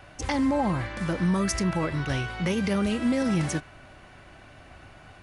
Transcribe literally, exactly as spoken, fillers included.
and more. But most importantly, they donate millions of